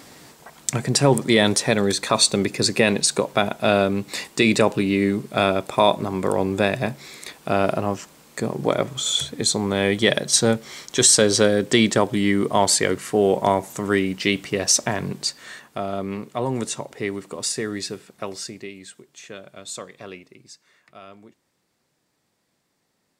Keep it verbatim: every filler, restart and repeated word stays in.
I can tell that the antenna is custom because again it's got that um, D W uh, part number on there, uh, and I've got, what else is on there? Yeah, it uh, just says uh, D W R C zero four R three G P S ant. Um, along the top here we've got a series of L C Ds, which uh, uh, sorry L E Ds, um, which